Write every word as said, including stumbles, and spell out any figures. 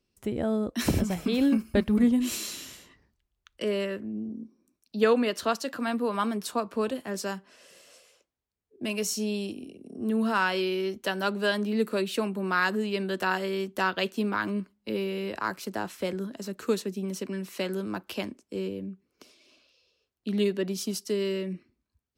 Altså hele baduljen? øhm, jo, men jeg tror også, det kommer an på, hvor meget man tror på det. Altså, man kan sige, nu har øh, der nok været en lille korrektion på markedet, i og med, der, øh, der er rigtig mange øh, aktier, der er faldet. Altså kursværdien er simpelthen faldet markant øh, i løbet af de sidste,